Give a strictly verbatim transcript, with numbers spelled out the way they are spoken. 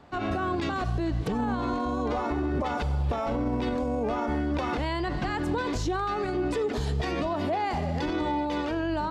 And if that's what you're into, then go ahead.